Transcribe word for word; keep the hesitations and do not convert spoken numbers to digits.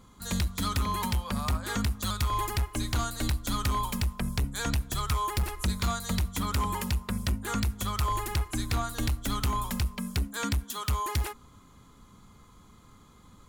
Cholo.